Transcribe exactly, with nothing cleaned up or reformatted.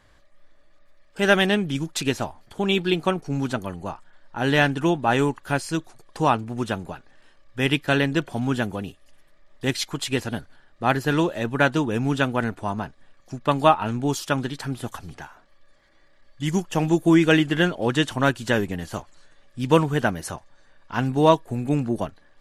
회담에는 미국 측에서 토니 블링컨 국무장관과 알레한드로 마요르카스 국토안보부 장관, 메릭 갈랜드 법무장관이, 멕시코 측에서는 마르셀로 에브라드 외무장관을 포함한 국방과 안보 수장들이 참석합니다. 미국 정부 고위관리들은 어제 전화 기자회견에서 이번 회담에서 안보와 공공보건,